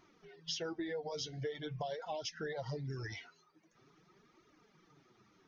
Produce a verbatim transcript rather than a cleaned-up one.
Serbia was invaded by Austria-Hungary.